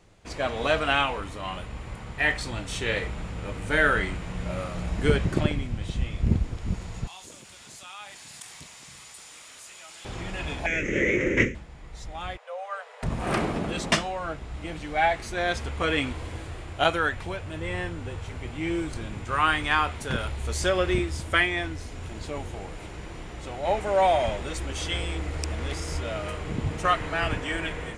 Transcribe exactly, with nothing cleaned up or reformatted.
It's got eleven hours on it. Excellent shape. A very uh, good cleaning machine. Also to the side, you can see on this unit it has a slide door. This door gives you access to putting other equipment in that you could use in drying out uh, facilities, fans, and so forth. So overall, this machine and this uh, truck mounted unit